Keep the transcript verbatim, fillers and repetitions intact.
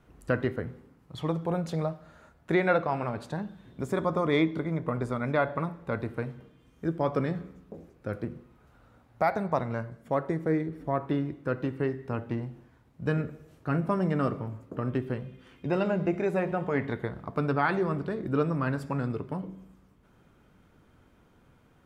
Thirty five சொல்கிறது புரிஞ்சுங்களா? Three hundred காமனாக வச்சுட்டேன். இந்த சைடு பார்த்தா ஒரு எயிட் இருக்குது, இங்கே டுவெண்ட்டி செவன் ரெண்டு ஆட் பண்ணால் தேர்ட்டி ஃபைவ். இது பார்த்தோன்னே தேர்ட்டி. பேட்டர்ன் பாருங்களேன், forty five forty thirty five thirty, தென் கன்ஃபார்மிங் என்ன இருக்கும் டுவெண்ட்டி ஃபைவ். இதெல்லாமே டிக்ரீஸ் ஆகிட்டு தான் போயிட்டுருக்கு. அப்போ இந்த வேல்யூ வந்துட்டு இதில் வந்து மைனஸ் பண்ணி வந்திருப்போம்.